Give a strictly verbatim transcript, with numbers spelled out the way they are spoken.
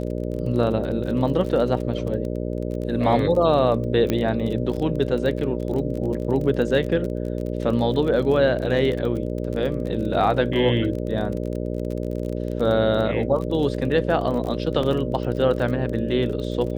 لا لا ال- المنظرة بتبقى زحمة شوية. امم المعمورة ب... يعني الدخول بتذاكر والخروج والخروج بتذاكر، فالموضوع بيبقى جوه رايق قوي، انت فاهم القعدة جوه امم بس يعني. ف امم وبرضه اسكندرية فيها أن- أنشطة غير البحر، تقدر تعملها بالليل الصبح